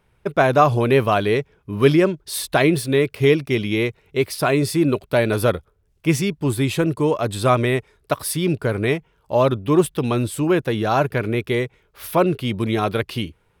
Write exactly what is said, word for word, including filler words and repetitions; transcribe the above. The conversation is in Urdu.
پیدا ہونے والے ولیم اسٹائنٹز نے کھیل کے لیے ایک سائنسی نقطہ نظر، کسی پوزیشن کو اجزاء میں تقسیم کرنے اور درست منصوبے تیار کرنے کے فن کی بنیاد رکھی۔